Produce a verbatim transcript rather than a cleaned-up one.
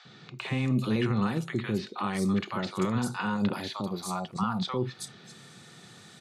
came later in life because I moved to Barcelona and I saw there was a lot of demand. So